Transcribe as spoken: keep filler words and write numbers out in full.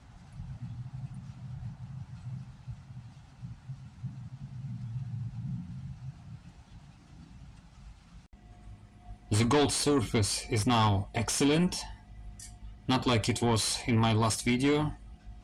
The gold surface is now excellent, not like it was in my last video.